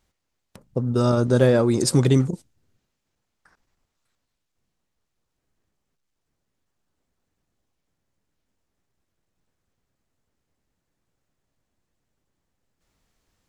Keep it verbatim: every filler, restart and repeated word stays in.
طب ده ده رايق قوي، اسمه جرين بوك.